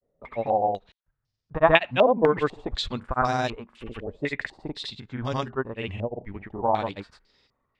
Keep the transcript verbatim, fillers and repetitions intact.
call. That number, six one five, eight four six, six two zero zero, they can help you with your rights.